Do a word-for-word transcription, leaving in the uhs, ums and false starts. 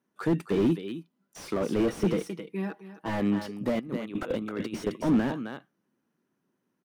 could be slightly acidic. Yeah. And then when you put in your adhesive on that,